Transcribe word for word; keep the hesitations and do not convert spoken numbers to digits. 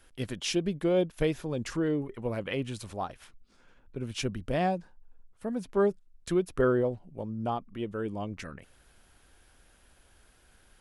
If it should be good, faithful, and true, it will have ages of life. But if it should be bad, from its birth to its burial will not be a very long journey.